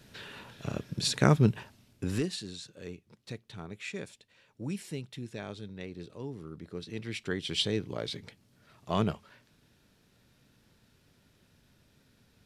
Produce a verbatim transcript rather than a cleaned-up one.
Uh, Mister Kaufman, this is a tectonic shift. We think two thousand eight is over because interest rates are stabilizing. Oh, no.